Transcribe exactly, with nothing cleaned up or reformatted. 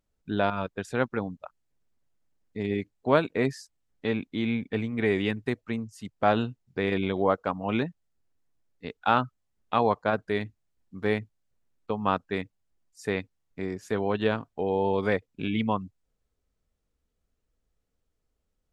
La tercera pregunta. Eh, ¿cuál es el, il- el ingrediente principal del guacamole? Eh, A, aguacate, B, tomate, C, eh, cebolla o D, limón.